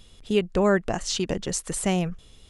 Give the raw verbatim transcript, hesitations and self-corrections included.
He adored Bathsheba just the same.